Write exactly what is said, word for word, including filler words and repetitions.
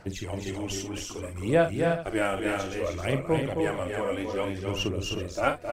legioni sull'economia, abbiamo la legge sull'import, abbiamo ancora legioni sulla società,